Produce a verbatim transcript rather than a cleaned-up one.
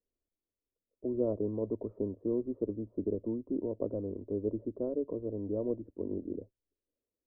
Usare in modo coscienzioso i servizi gratuiti o a pagamento e verificare cosa rendiamo disponibile.